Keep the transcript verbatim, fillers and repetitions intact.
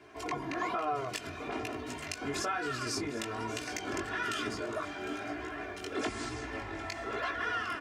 Uh, your size is deceiving on this.